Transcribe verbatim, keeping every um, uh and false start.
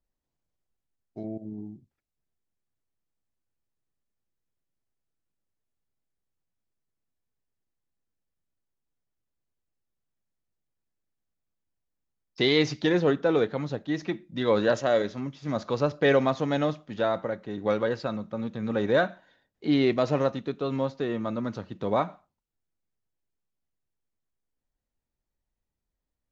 Uh, sí, si quieres, ahorita lo dejamos aquí. Es que, digo, ya sabes, son muchísimas cosas, pero más o menos, pues ya para que igual vayas anotando y teniendo la idea. Y vas al ratito, de todos modos, te mando un mensajito, ¿va?